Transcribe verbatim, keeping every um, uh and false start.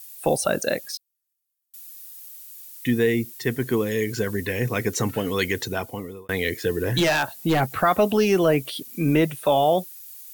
full-size eggs. Do they typically lay eggs every day? Like at some point will they get to that point where they're laying eggs every day? Yeah, yeah, probably like mid-fall.